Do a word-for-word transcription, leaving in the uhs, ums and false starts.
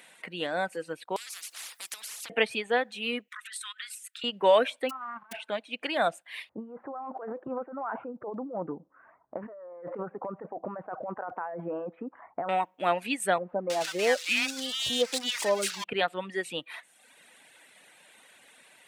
crianças, essas coisas, então você precisa de professores que gostem bastante de criança. E isso é uma coisa que você não acha em todo mundo. É, se você, quando você for começar a contratar a gente, é uma, uma visão também a ver, e que essas escolas de criança, vamos dizer assim,